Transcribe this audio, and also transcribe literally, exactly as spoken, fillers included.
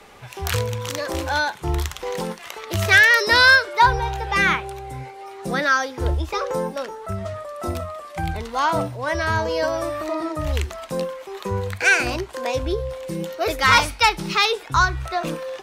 No, uh, Isana, don't let the bag. One hour you go. Isana, no. And wow, one hour you for me. And maybe the guy test the taste of the